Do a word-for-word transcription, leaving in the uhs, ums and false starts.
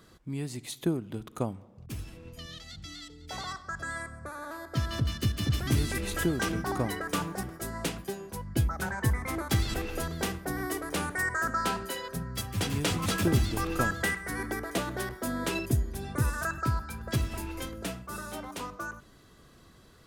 music stool دوت كوم music stool دوت كوم music stool دوت كوم